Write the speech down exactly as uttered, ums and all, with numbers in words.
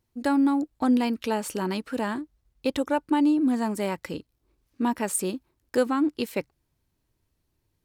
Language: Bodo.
लकडाउनाव अनलाइन क्लास लानायफोरा एथ'ग्राबमानि मोजां जायाखै। माखासे गोबां इफेक्ट